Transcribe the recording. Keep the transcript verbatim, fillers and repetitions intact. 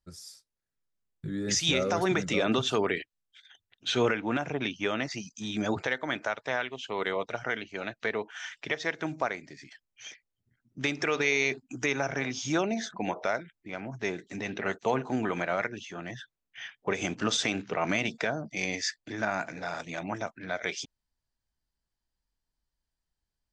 Has Sí, he evidenciado, estado experimentado investigando tú. sobre, sobre algunas religiones y, y me gustaría comentarte algo sobre otras religiones, pero quería hacerte un paréntesis. Dentro de, de las religiones como tal, digamos, de- dentro de todo el conglomerado de religiones, por ejemplo, Centroamérica es la, la digamos, la, la región